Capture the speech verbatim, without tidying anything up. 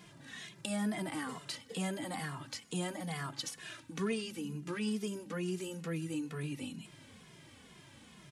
In and out, in and out, in and out. Just breathing, breathing, breathing, breathing, breathing.